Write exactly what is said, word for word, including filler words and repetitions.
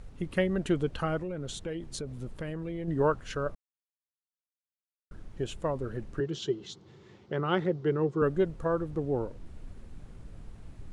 He came into the title and estates of the family in Yorkshire. His father had predeceased, and I had been over a good part of the world.